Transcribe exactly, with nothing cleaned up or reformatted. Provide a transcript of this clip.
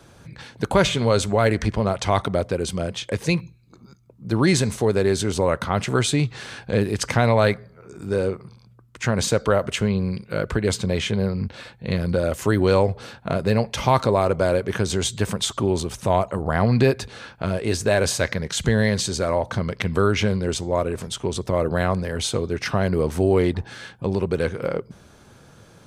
The question was, why do people not talk about that as much? I think the reason for that is there's a lot of controversy. It's kind of like the trying to separate between uh, predestination and and uh, free will. Uh, they don't talk a lot about it because there's different schools of thought around it. Uh, is that a second experience? Does that all come at conversion? There's a lot of different schools of thought around there, so they're trying to avoid a little bit of uh,